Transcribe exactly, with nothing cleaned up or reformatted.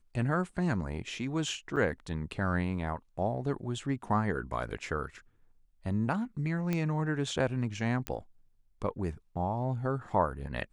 In her family, she was strict in carrying out all that was required by the church, and not merely in order to set an example, but with all her heart in it.